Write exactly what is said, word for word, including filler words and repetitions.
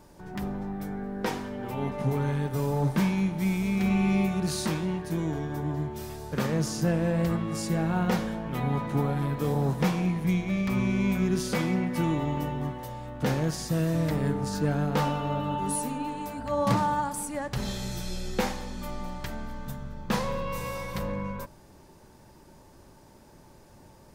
No puedo vivir sin tu presencia, no puedo vivir sin tu presencia. Sigo hacia ti.